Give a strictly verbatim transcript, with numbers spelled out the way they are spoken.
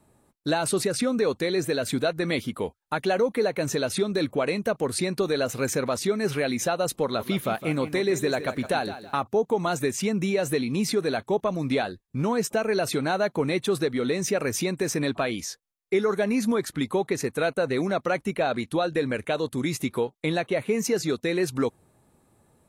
La Asociación de Hoteles de la Ciudad de México aclaró que la cancelación del cuarenta por ciento de las reservaciones realizadas por la FIFA en hoteles de la capital, a poco más de cien días del inicio de la Copa Mundial, no está relacionada con hechos de violencia recientes en el país. El organismo explicó que se trata de una práctica habitual del mercado turístico, en la que agencias y hoteles bloquean